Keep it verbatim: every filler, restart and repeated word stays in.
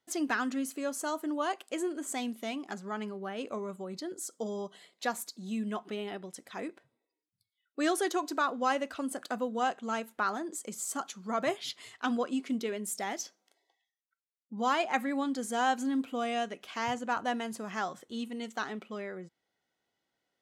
Setting boundaries for yourself in work isn't the same thing as running away or avoidance, or just you not being able to cope. We also talked about why the concept of a work-life balance is such rubbish and what you can do instead. Why everyone deserves an employer that cares about their mental health, even if that employer is